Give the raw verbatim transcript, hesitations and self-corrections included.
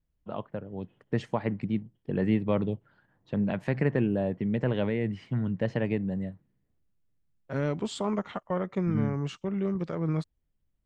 اكتر وتكتشف واحد جديد لذيذ برضه، عشان فكرة التيمات الغبية دي منتشرة جدا يعني. آه، بص عندك حق، ولكن مم. مش كل يوم بتقابل ناس